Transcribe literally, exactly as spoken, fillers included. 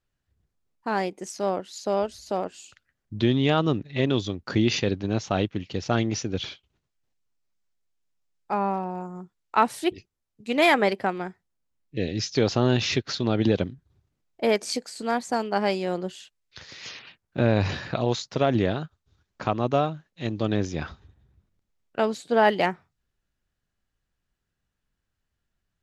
Haydi sor, sor, sor. Dünyanın en uzun kıyı şeridine sahip ülkesi hangisidir? Aa, Afrik, Güney Amerika mı? E, istiyorsan şık sunabilirim. Evet, şık sunarsan daha iyi olur. Eh, Avustralya, Kanada, Endonezya. Avustralya.